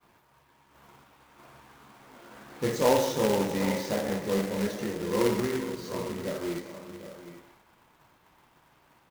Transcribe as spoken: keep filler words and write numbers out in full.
It's also the second joyful mystery of the Rosary. It's something that we